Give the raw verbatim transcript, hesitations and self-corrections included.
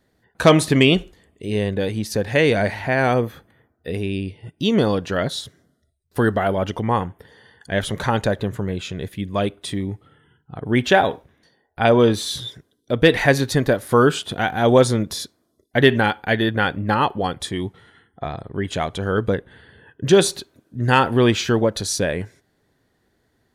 comes to me, and uh, he said, hey, I have a email address for your biological mom. I have some contact information if you'd like to uh, reach out. I was a bit hesitant at first. I, I wasn't, I did not, I did not not want to uh, reach out to her, but just not really sure what to say.